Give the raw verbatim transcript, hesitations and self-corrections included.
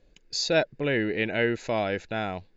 Set blue in oh five now.